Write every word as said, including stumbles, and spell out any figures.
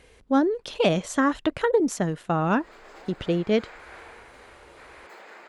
"One kiss after coming so far?" he pleaded.